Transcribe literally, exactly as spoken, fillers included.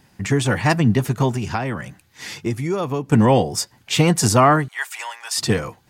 Managers are having difficulty hiring. If you have open roles, chances are you're feeling this too.